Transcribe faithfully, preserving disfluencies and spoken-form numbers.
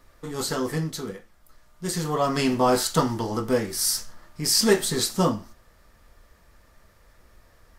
Put yourself into it. This is what I mean by stumble the bass. He slips his thumb.